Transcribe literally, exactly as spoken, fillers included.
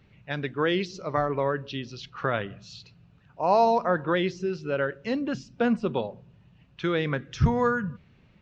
and the grace of our Lord Jesus Christ. All are graces that are indispensable to a mature